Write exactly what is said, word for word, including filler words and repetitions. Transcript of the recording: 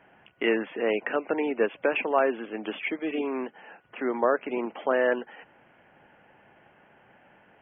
is a company that specializes in distributing through a marketing plan